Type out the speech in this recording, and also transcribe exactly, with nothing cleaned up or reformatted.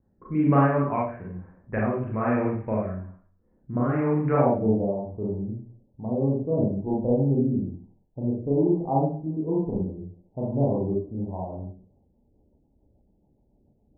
Me my own oxen, down to my own farm. My own dog will long for me, my own friends will bend the knee, and the foes I see openly have never wished me harm.